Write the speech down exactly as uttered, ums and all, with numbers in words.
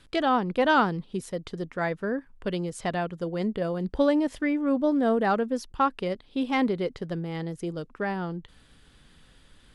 "Get on, get on," he said to the driver, putting his head out of the window, and pulling a three-ruble note out of his pocket, he handed it to the man as he looked round.